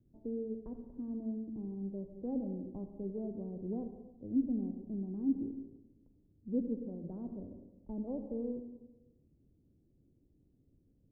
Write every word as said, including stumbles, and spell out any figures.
the upcoming and the spreading of the World Wide Web, the internet in the nineties, digital data, and also